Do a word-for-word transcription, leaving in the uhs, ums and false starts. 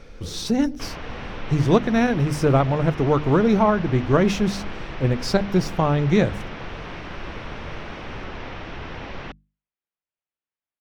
Since he's looking at it and he said, I'm going to have to work really hard to be gracious and accept this fine gift.